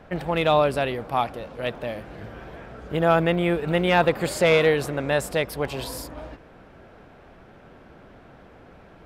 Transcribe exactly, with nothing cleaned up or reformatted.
twenty dollars out of your pocket right there. You know, and then you and then you have the Crusaders and the Mystics, which is